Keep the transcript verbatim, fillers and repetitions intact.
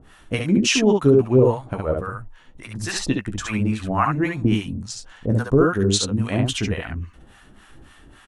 A mutual goodwill, however, existed between these wandering beings and the burghers of New Amsterdam.